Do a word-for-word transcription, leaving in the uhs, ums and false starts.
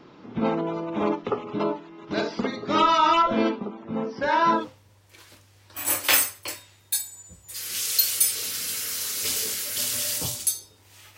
Let's recall Sam.